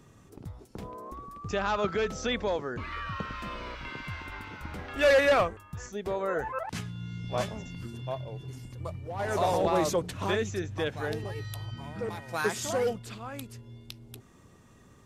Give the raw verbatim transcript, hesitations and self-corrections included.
To have a good sleepover. Yo, yo, yo. Sleepover. What? Uh-oh. Why are the oh, hallways wow. so tight? This is different. They're, they're so tight.